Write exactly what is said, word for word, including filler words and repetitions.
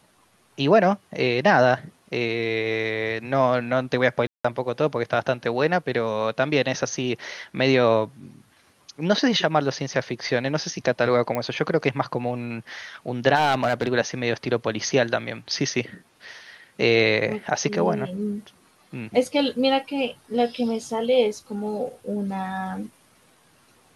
Y bueno, eh, nada, eh, no, no te voy a spoiler tampoco todo porque está bastante buena, pero también es así medio, no sé si llamarlo ciencia ficción, eh, no sé si cataloga como eso, yo creo que es más como un, un drama, una película así medio estilo policial también, sí, sí. Eh, así que bueno. Ok. Mm. Es que mira que la que me sale es como una